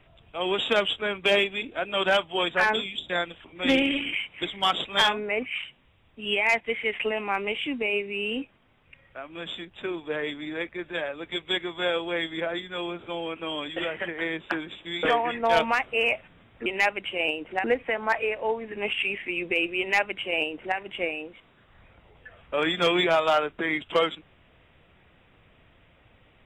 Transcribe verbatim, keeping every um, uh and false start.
Oh, what's up, Slim Baby? I know that voice. I um, knew you sounded familiar. This is my Slim. I miss. Yes, this is Slim. I miss you, baby. I miss you too, baby. Look at that. Look at Bigger Bell Wavy. How you know what's going on? You got your ears to the street. Going on, my ear. You never change. Now listen, my ear always in the streets for you, baby. It never change. Never change. Oh, you know we got a lot of things personal.